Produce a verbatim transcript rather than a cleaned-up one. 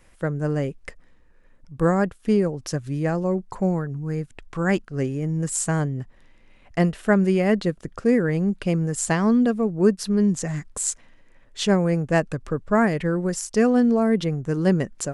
from the lake. Broad fields of yellow corn waved brightly in the sun, and from the edge of the clearing came the sound of a woodsman's axe, showing that the proprietor was still enlarging the limits